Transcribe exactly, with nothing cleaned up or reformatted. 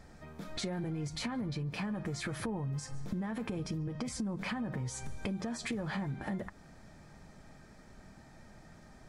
Germany's challenging cannabis reforms, navigating medicinal cannabis, industrial hemp and